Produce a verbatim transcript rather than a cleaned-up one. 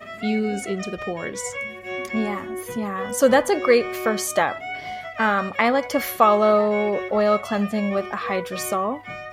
fuse into the pores. Yes, yeah. So that's a great first step. Um, I like to follow oil cleansing with a hydrosol.